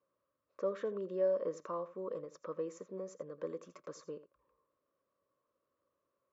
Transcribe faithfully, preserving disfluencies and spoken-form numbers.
Social media is powerful in its pervasiveness and ability to persuade.